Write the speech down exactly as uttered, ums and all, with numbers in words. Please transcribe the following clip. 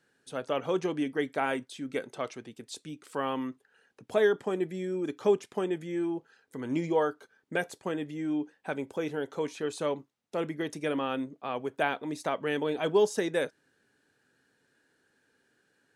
So I thought Hojo would be a great guy to get in touch with. He could speak from the player point of view, the coach point of view, from a New York Mets point of view, having played here and coached here. So I thought it'd be great to get him on. Uh, with that, let me stop rambling. I will say this.